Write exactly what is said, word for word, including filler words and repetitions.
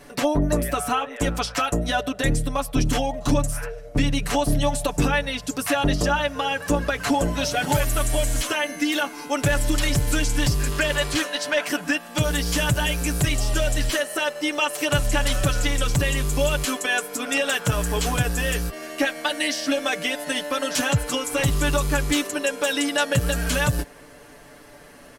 Drogen nimmst, das haben wir verstanden. Ja, du denkst, du machst durch Drogen Kunst. Wir die großen Jungs, doch peinlich. Du bist ja nicht einmal vom Balkon geschlagen. Dein bester Freund ist dein Dealer. Und wärst du nicht süchtig, wär der Typ nicht mehr kreditwürdig. Ja, dein Gesicht stört dich, deshalb die Maske, das kann ich verstehen. Doch stell dir vor, du wärst Turnierleiter vom U R D. Kennt man nicht, schlimmer geht's nicht. War nur ein Scherz größer. Ich will doch kein Beef mit nem Berliner, mit nem Flair.